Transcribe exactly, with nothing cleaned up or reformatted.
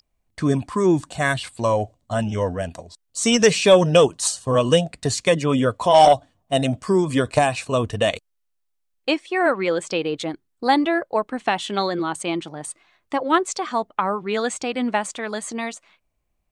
to improve cash flow on your rentals. See the show notes for a link to schedule your call and improve your cash flow today. If you're a real estate agent, lender, or professional in Los Angeles that wants to help our real estate investor listeners